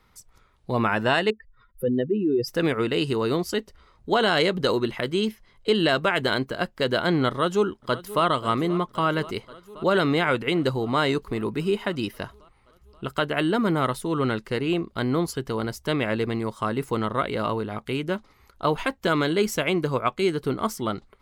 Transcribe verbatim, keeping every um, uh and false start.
ومع ذلك فالنبي يستمع إليه وينصت ولا يبدأ بالحديث إلا بعد أن تأكد أن الرجل قد فرغ من مقالته ولم يعد عنده ما يكمل به حديثه. لقد علمنا رسولنا الكريم أن ننصت ونستمع لمن يخالفنا الرأي أو العقيدة، أو حتى من ليس عنده عقيدة أصلا،